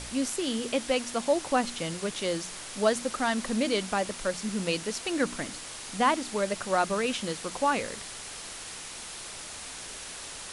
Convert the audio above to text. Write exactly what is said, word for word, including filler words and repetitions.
You see, it begs the whole question, which is, was the crime committed by the person who made this fingerprint? That is where the corroboration is required.